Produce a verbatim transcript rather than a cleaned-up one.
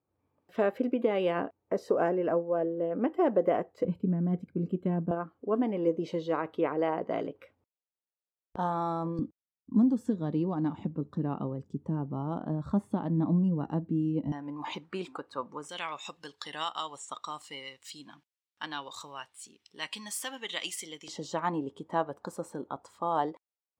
ففي البداية السؤال الأول، متى بدأت اهتماماتك بالكتابة ومن الذي شجعك على ذلك؟ منذ صغري وأنا أحب القراءة والكتابة، خاصة أن أمي وأبي من محبي الكتب وزرعوا حب القراءة والثقافة فينا أنا وأخواتي. لكن السبب الرئيسي الذي شجعني لكتابة قصص الأطفال